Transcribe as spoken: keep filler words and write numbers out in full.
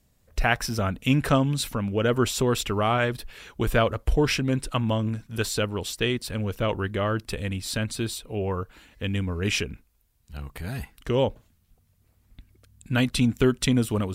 taxes on incomes from whatever source derived, without apportionment among the several states, and without regard to any census or enumeration. Okay. Cool. nineteen thirteen is when it was